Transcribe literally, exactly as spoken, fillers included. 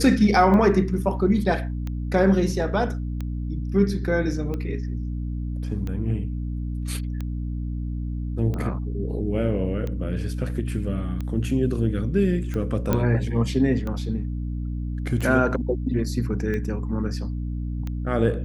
ceux qui, à un moment, étaient plus forts que lui, qu'il a quand même réussi à battre, il peut quand même les invoquer. C'est, c'est une dinguerie. Donc, voilà. ouais, ouais, ouais. Bah, j'espère que tu vas continuer de regarder, que tu vas pas t'arrêter. Ouais, je vais enchaîner, je vais enchaîner. Que tu ah, vas... Comme tu dis, je vais suivre tes, tes recommandations. Allez.